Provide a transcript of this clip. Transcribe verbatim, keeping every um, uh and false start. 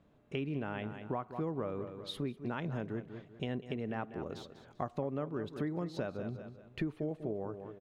eighty-nine Rockville Road, Suite nine hundred in Indianapolis. Our phone number is three one seven, two four four,